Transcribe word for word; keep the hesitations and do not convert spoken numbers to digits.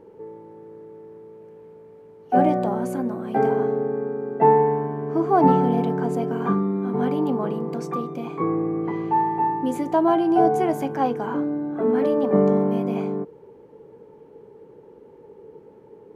夜と朝の間、頬に触れる風があまりにも凛としていて、水たまりに映る世界があまりにも透明で、